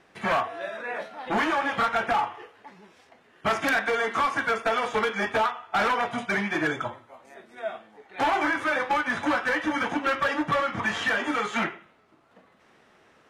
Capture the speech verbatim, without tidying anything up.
Oui, on est Brakata. Parce que la délinquance s'est installée au sommet de l'État, alors on va tous devenir des délinquants. Comment vous voulez faire les bons discours à quelqu'un qui vous écoute même pas, il vous prend même pour des chiens, il vous insulte.